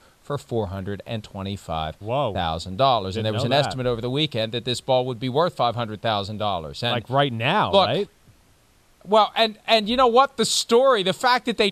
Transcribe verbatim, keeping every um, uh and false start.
for four hundred twenty-five thousand dollars. And there was an that. estimate over the weekend that this ball would be worth five hundred thousand dollars. Like right now, look, right? Well, and, and you know what? The story, the fact that they